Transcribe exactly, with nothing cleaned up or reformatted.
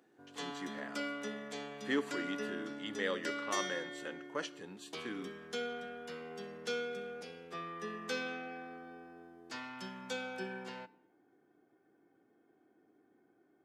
you have. Feel free to email your comments and questions to